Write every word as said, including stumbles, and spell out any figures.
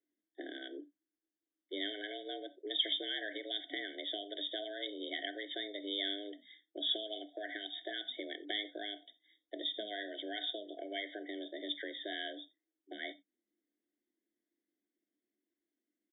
Um, you know, and I don't know with Mister Snyder, he left town. He sold the distillery. He had everything that he owned was sold on the courthouse steps. He went bankrupt. The distillery was wrestled away from him, as the history says, by